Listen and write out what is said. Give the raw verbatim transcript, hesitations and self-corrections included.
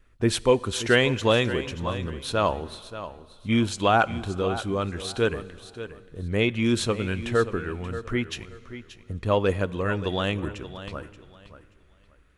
They spoke a strange language among themselves, used Latin to those who understood it, and made use of an interpreter when preaching, until they had learned the language of the place.